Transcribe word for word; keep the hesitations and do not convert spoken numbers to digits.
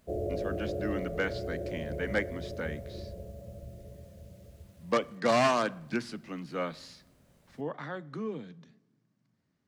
and so are just doing the best they can. They make mistakes. But God disciplines us for our good.